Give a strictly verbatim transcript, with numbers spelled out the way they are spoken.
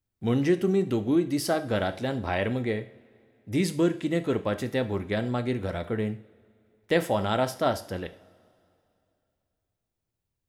म्हणजे तुमी दोगूय दिसाक घरांतल्यान भायर मगे? दीसभर कितें करपाचें त्या भुरग्यान मागीर घराकडेन? ते फोनार आसता आसतले.